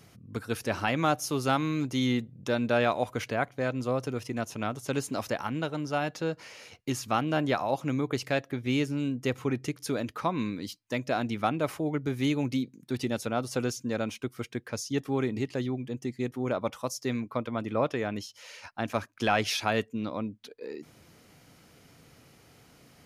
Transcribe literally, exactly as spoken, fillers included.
Begriff der Heimat zusammen, die dann da ja auch gestärkt werden sollte durch die Nationalsozialisten. Auf der anderen Seite ist Wandern ja auch eine Möglichkeit gewesen, der Politik zu entkommen. Ich denke da an die Wandervogelbewegung, die durch die Nationalsozialisten ja dann Stück für Stück kassiert wurde, in die Hitlerjugend integriert wurde, aber trotzdem konnte man die Leute ja nicht einfach gleich schalten und äh,